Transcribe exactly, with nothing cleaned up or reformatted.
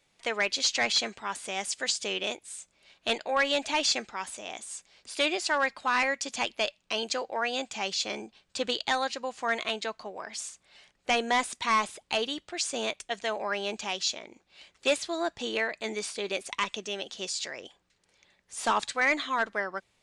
the registration process for students, and orientation process. Students are required to take the Angel orientation to be eligible for an Angel course. They must pass eighty percent of the orientation. This will appear in the student's academic history. Software and hardware.